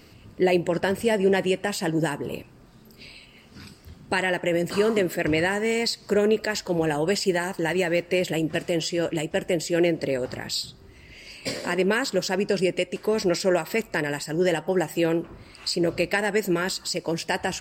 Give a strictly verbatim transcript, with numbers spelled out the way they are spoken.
la importancia de una dieta saludable para la prevención de enfermedades crónicas como la obesidad, la diabetes, la hipertensión, la hipertensión, entre otras. Además, los hábitos dietéticos no solo afectan a la salud de la población, sino que cada vez más se constata